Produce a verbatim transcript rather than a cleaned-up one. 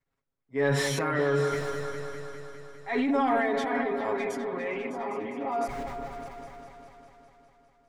Yes, sir. Hey, you know I ran track and field in two ways. So you know,